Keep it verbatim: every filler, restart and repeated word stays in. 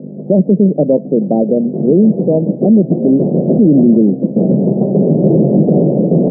Processes adopted by them range from unethical to illegal.